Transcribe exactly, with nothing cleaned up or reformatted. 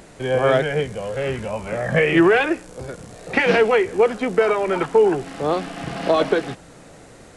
Yeah, all right. Here you go. Here you go, man. Here you, you ready? Kid, hey, wait. What did you bet on in the pool? Huh? Oh, I bet the